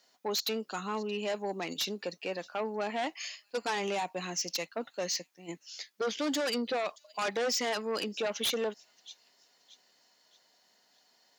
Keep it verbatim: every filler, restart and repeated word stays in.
Posting कहाँ हुई है वो मेंशन करके रखा हुआ है, तो काइंडली आप यहाँ से चेकआउट कर सकते हैं। दोस्तों जो इनके ऑर्डर्स हैं वो इनके ऑफिशियल